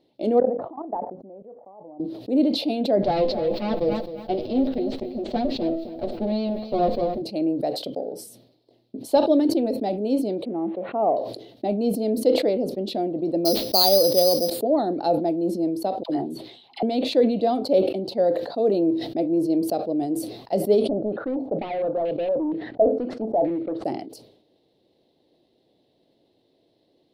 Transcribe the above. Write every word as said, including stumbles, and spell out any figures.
In order to combat this major problem, we need to change our dietary habits and increase the consumption of green chlorophyll-containing vegetables. Supplementing with magnesium can also help. Magnesium citrate has been shown to be the most bioavailable form of magnesium supplements. And make sure you don't take enteric-coating magnesium supplements, as they can decrease the bioavailability by sixty-seven percent.